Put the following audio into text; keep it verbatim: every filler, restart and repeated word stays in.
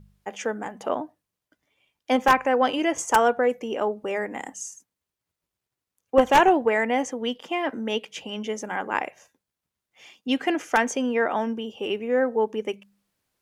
detrimental. In fact, I want you to celebrate the awareness. Without awareness, we can't make changes in our life. You confronting your own behavior will be the